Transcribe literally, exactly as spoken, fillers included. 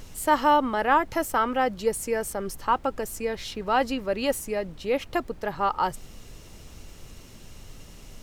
सः मराठसाम्राज्यस्य संस्थापकस्य शिवाजीवर्यस्य ज्येष्ठपुत्रः आसीत्।